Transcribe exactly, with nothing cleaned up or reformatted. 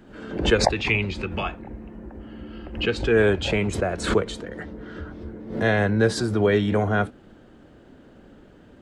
just to change the button, just to change that switch there. And this is the way you don't have